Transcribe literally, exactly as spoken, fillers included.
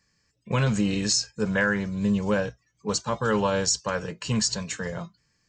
One of these, the "Merry Minuet", was popularized by the Kingston Trio.